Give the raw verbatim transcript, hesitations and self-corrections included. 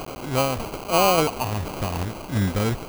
lost all eyesight in those